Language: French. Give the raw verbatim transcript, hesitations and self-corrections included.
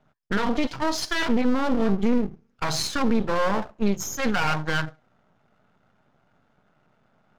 Lors du transfert des membres du à Sobibor, il s'évade.